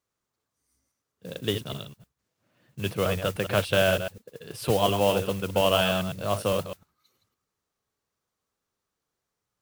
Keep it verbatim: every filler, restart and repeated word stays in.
lidanden. Nu tror jag inte att det kanske är så allvarligt om det bara är en, alltså